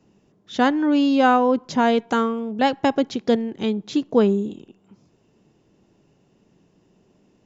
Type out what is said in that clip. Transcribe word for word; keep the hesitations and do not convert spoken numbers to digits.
Shan Rui Yao Cai Tang Black Pepper Chicken and Chwee Kueh